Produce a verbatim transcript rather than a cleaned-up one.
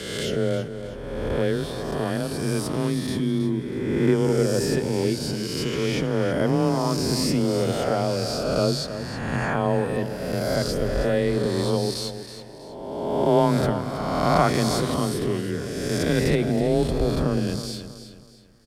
players lineup is going to be a little bit of a sit and wait situation where everyone wants to see what Astralis does, how it affects their play, the results, long term. I'm talking six months to a year. It's going to take multiple tournaments